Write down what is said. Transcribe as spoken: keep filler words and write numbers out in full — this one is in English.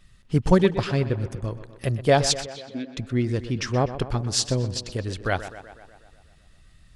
He pointed behind him at the boat, and gasped to the degree that he dropped upon the stones to get his breath.